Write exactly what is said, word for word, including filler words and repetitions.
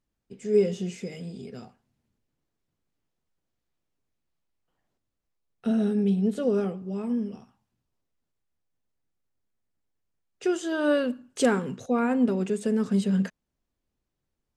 喜剧也是悬疑的。呃，名字我有点忘了，就是讲破案的，我就真的很喜欢看。